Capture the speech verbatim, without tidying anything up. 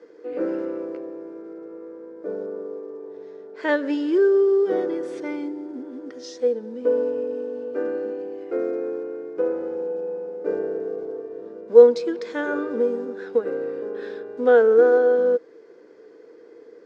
Have you anything to say to me? Won't you tell me where my love